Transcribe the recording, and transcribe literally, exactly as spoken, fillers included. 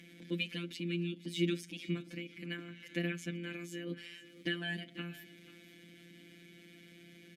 Povídal příjmení z židovských matrik, na která jsem narazil, Teller a